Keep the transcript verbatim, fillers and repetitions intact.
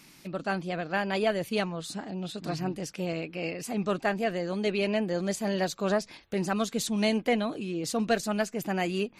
Importancia, ¿verdad, Naya? Decíamos nosotras uh-huh. antes que, que esa importancia de dónde vienen, de dónde salen las cosas, pensamos que es un ente, ¿no? Y son personas que están allí